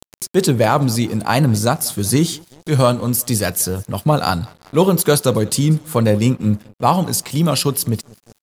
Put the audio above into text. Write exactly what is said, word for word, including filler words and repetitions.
Bitte werben Sie in einem Satz für sich. Wir hören uns die Sätze nochmal an. Lorenz Göster-Beutin von der Linken. Warum ist Klimaschutz mit